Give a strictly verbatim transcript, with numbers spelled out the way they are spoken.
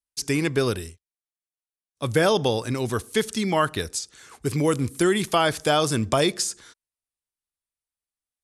sustainability. Available in over fifty markets with more than thirty-five thousand bikes,